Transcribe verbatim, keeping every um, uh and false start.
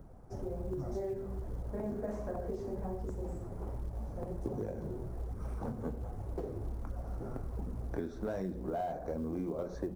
Very impressed by Krishna consciousness. Yeah. Krishna is black and we worship